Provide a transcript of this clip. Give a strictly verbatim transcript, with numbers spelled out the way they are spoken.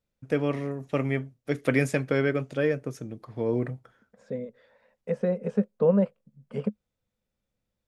por, por mi experiencia en PvP contra ella, entonces nunca juego duro. Sí. Ese, ese stone es, es